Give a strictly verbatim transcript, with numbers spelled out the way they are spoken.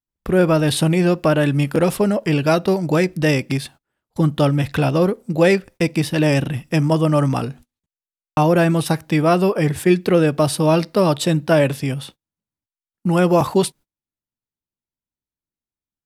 Prueba de sonido para el micrófono Elgato Wave D X, junto al mezclador Wave X L R en modo normal. Ahora hemos activado el filtro de paso alto a ochenta hercios. Nuevo ajuste.